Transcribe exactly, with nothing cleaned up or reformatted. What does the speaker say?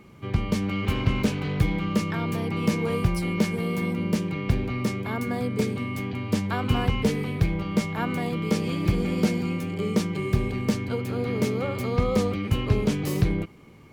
I may be way too clean. I may be, I might be, I may be. Oh, oh, oh, oh.